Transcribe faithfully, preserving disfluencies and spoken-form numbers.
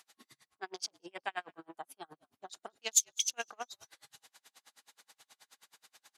non hai seguido toda a documentación. Los propios suecos